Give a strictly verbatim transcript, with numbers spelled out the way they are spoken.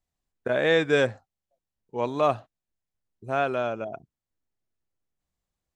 ده ايه ده؟ والله. لا لا لا.